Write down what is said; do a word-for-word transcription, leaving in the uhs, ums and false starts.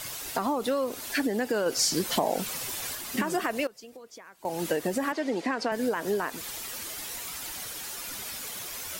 然后我就看着那个石头，它是还没有经过加工的，可是它就是你看得出来是蓝蓝。